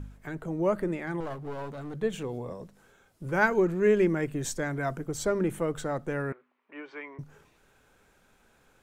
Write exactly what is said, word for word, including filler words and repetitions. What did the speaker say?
and can work in the analog world and the digital world. That would really make you stand out, because so many folks out there are using